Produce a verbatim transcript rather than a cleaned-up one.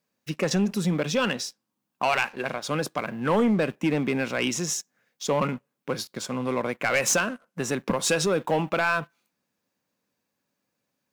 diversificación de tus inversiones. Ahora, las razones para no invertir en bienes raíces son, pues, que son un dolor de cabeza desde el proceso de compra,